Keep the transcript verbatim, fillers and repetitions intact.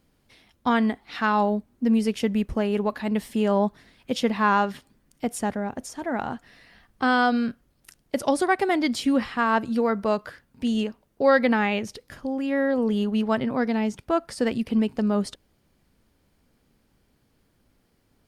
on how the music should be played, what kind of feel it should have, et cetera, et cetera. Um, it's also recommended to have your book be organized clearly. We want an organized book so that you can make the most